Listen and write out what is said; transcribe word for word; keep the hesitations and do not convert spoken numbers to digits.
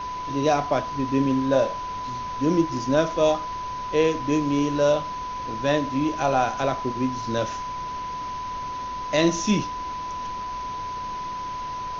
je dirais à partir de deux mille dix-neuf et deux mille vingt dû à la, à la COVID dix-neuf. Ainsi,